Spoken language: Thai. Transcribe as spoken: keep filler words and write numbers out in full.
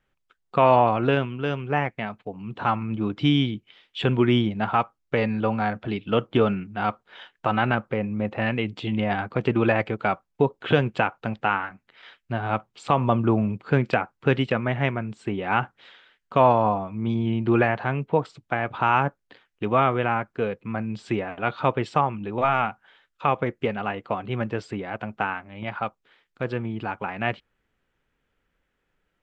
ก็เริ่มเริ่มแรกเนี่ยผมทำอยู่ที่ชลบุรีนะครับเป็นโรงงานผลิตรถยนต์นะครับตอนนั้นนะเป็น maintenance engineer ก็จะดูแลเกี่ยวกับพวกเครื่องจักรต่างๆนะครับซ่อมบำรุงเครื่องจักรเพื่อที่จะไม่ให้มันเสียก็มีดูแลทั้งพวกสแปร์พาร์ทหรือว่าเวลาเกิดมันเสียแล้วเข้าไปซ่อมหรือว่าเข้าไปเปลี่ยนอะไรก่อนที่มันจะเสียต่างๆอย่างเงี้ยครับก็จะมีหลากหลายหน้าที่